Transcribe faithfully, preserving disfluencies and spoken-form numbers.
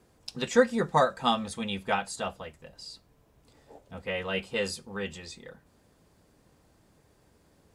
The trickier part comes when you've got stuff like this. Okay, like his ridges here.